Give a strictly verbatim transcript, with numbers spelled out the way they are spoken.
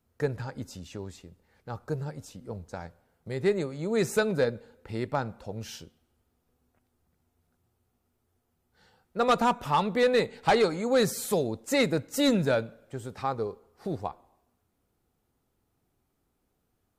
跟他一起修行，然后跟他一起用斋，每天有一位僧人陪伴同时。那么他旁边呢，还有一位守戒的近人，就是他的护法。